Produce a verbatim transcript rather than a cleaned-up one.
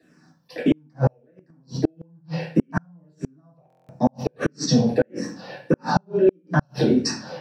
In Carolina was born the amorous lover of the Christian faith, the holy athlete,